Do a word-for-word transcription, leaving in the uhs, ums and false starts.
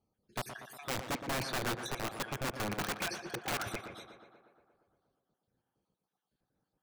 sobre